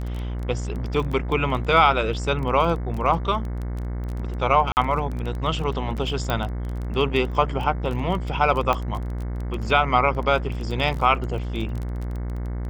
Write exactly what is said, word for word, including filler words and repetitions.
بس بتجبر كل منطقة على إرسال مراهق ومراهقة بتتراوح أعمارهم من اتناشر و تمنتاشر سنة، دول بيقاتلوا حتى الموت في حلبة ضخمة، وبتذاع المعركة بقى تلفزيونيا كعرض ترفيهي.